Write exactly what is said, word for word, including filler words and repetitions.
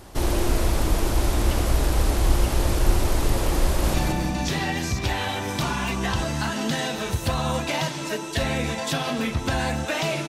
Just can't find out. I never forget the day you turned me back, babe.